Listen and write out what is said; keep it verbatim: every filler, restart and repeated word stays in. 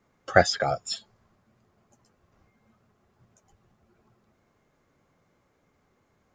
Prescott's.